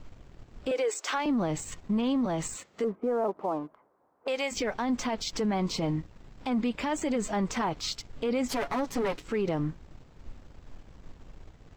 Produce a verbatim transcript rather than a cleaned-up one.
It is timeless, nameless, the zero point. It is your untouched dimension. And because it is untouched, it is your ultimate freedom.